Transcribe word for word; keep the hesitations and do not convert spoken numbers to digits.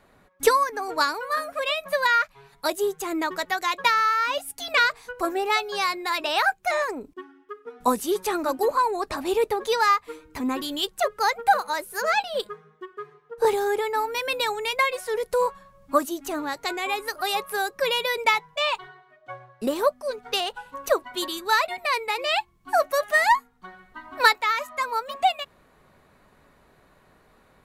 今日のワンワンフレンズはおじいちゃんのことが大好きなポメラニアンのレオくん。おじいちゃんがご飯を食べるときは隣にちょこんとお座り。うるうるのお目目でおねだりするとおじいちゃんは必ずおやつをくれるんだって。レオくんってちょっぴり悪なんだね。ぷぷぷ。また明日も見てね。